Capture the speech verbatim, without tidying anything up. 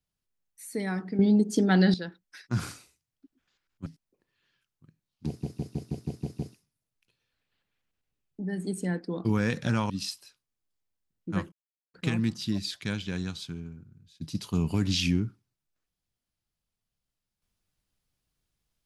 C'est un community manager. Ouais, ouais. Bon, bon, bon, bon, bon, bon, bon, bon. Vas-y, c'est à toi. Ouais, alors, liste. Alors, quel D'accord. métier se cache derrière ce, ce titre religieux?